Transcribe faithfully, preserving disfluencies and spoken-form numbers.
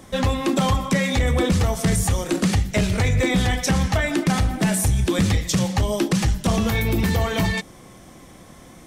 El mundo que llegó el profesor, el rey de la champaña, nacido en el Chocó. Todo el mundo lo